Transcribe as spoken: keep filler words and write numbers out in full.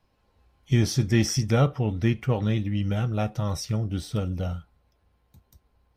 Il se décida pour détourner lui-même l'attention du soldat.